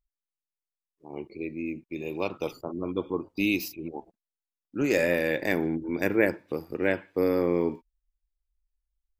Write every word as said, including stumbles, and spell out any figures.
No, incredibile, guarda, sta andando fortissimo. Lui è, è un è rap, rap, eh,